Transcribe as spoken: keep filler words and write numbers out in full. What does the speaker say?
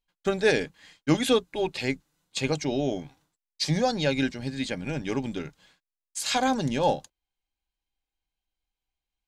그런데 여기서 또 대, 제가 좀 중요한 이야기를 좀 해드리자면은 여러분들 사람은요